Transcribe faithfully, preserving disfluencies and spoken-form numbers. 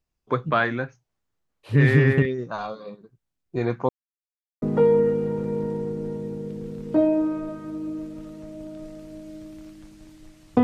pues bailas. Eh, a ver, tiene po-